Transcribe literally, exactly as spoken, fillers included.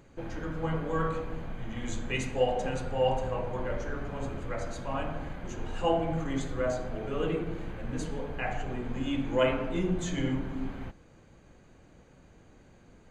Trigger point work. You use baseball, tennis ball to help work out trigger points of the thoracic spine, which will help increase thoracic mobility, and this will actually lead right into